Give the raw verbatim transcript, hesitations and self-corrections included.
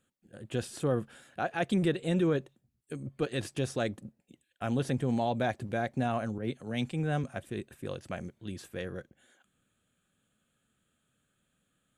just sort of, I, I can get into it, but it's just like, I'm listening to them all back to back now and ra ranking them. I feel, feel it's my least favorite.